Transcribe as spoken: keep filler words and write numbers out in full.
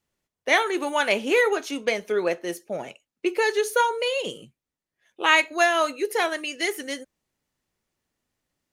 They don't even want to hear what you've been through at this point because you're so mean. Like, well, you telling me this and this.